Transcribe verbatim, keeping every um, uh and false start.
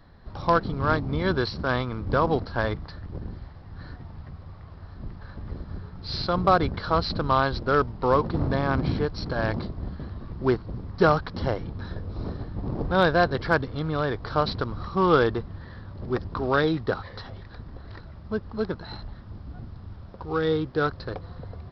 parking right near this thing and double taked. Somebody customized their broken down shit stack with duct tape. Not only that, they tried to emulate a custom hood with gray duct tape. Look, look at that. Gray duct tape.